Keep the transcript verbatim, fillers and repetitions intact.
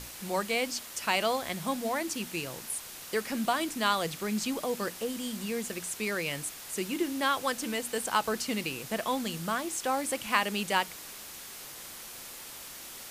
mortgage, title, and home warranty fields. Their combined knowledge brings you over eighty years of experience, so you do not want to miss this opportunity that only my stars academy dot com